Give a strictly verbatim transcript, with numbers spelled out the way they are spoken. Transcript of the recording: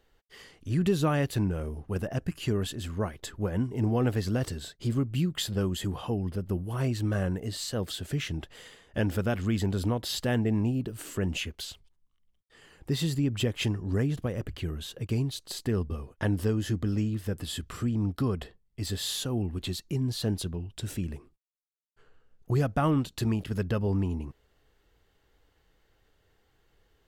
You desire to know whether Epicurus is right when, in one of his letters, he rebukes those who hold that the wise man is self-sufficient, and for that reason does not stand in need of friendships. This is the objection raised by Epicurus against Stilbo and those who believe that the supreme good is a soul which is insensible to feeling. We are bound to meet with a double meaning.